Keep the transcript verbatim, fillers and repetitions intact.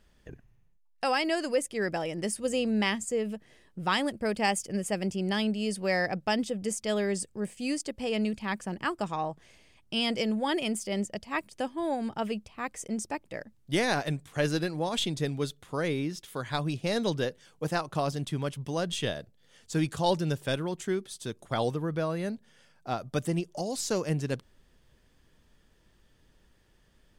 Oh, I know the Whiskey Rebellion. This was a massive, violent protest in the seventeen nineties where a bunch of distillers refused to pay a new tax on alcohol and in one instance attacked the home of a tax inspector. Yeah, and President Washington was praised for how he handled it without causing too much bloodshed. So he called in the federal troops to quell the rebellion, uh, but then he also ended up